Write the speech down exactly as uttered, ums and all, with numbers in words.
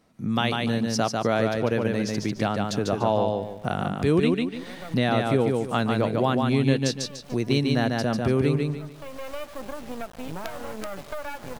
maintenance, upgrades, whatever needs to be done to the whole um, building. Now, if you've only got one unit within that um, building,